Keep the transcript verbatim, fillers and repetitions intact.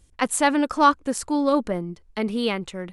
At seven o'clock the school opened, and he entered.